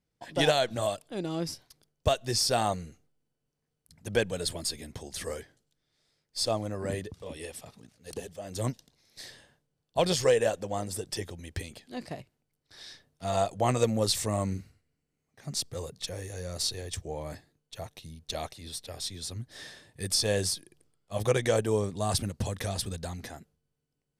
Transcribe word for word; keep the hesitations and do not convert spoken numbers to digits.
You'd hope not. Who knows? But this, um, the bedwetters once again pulled through. So I'm going to read. Oh yeah, fuck, we need the headphones on. I'll just read out the ones that tickled me pink. Okay. Uh, one of them was from, I can't spell it, J A R C H Y, Jarky, Jarky or Jarcy or something. It says, I've got to go do a last minute podcast with a dumb cunt.